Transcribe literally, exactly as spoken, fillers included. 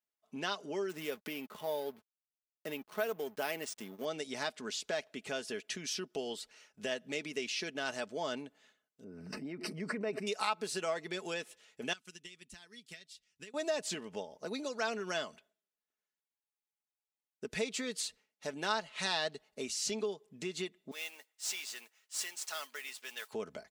not worthy of being called an incredible dynasty, one that you have to respect because there's two Super Bowls that maybe they should not have won. You you could make the opposite argument with, if not for the David Tyree catch, they win that Super Bowl. Like, we can go round and round. The Patriots have not had a single-digit win season since Tom Brady's been their quarterback.